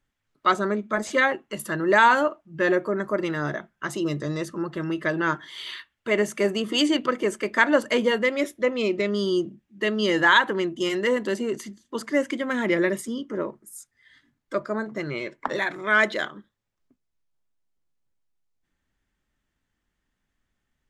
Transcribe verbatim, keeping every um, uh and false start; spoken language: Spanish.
pásame el parcial, está anulado, velo con la coordinadora. Así, ¿me entiendes? Como que muy calmada. Pero es que es difícil porque es que, Carlos, ella es de mi, de mi, de mi, de mi edad, ¿me entiendes? Entonces, si, si vos crees que yo me dejaría hablar así, pero pues, toca mantener la raya.